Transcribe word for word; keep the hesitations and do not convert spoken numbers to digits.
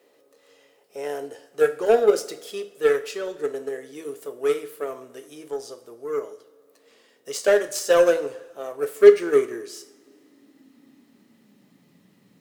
And their goal was to keep their children and their youth away from the evils of the world. They started selling uh, refrigerators